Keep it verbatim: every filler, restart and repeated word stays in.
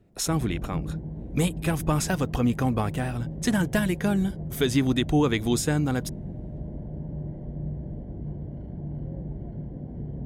sans vous les prendre. Mais quand vous pensez à votre premier compte bancaire, tu sais, dans le temps à l'école, là, vous faisiez vos dépôts avec vos scènes dans la petite...